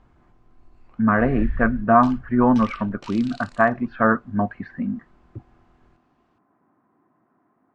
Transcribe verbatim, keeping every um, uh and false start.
Murray turned down three honors from the Queen as titles are not his thing.